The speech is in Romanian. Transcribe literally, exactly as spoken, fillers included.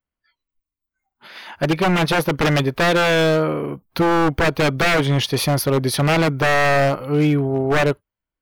Adică în această premeditare tu poate adaugi niște sensuri adiționale, dar îi oare